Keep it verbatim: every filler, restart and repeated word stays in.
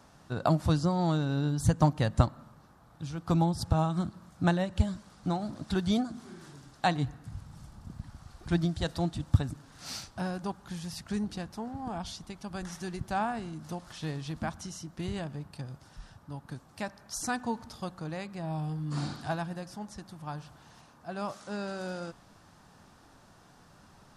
euh, en faisant euh, cette enquête. Je commence par Malek, non, Claudine. Allez, Claudine Piaton, tu te présentes. Euh, donc, je suis Claudine Piaton, architecte urbaniste de l'État, et donc j'ai, j'ai participé avec euh, donc quatre, cinq autres collègues à, à la rédaction de cet ouvrage. Alors, euh,